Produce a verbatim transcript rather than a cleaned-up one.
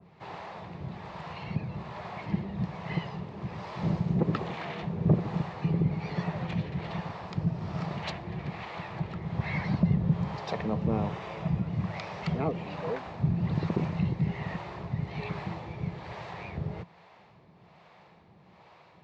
Taking off now. Now she's good.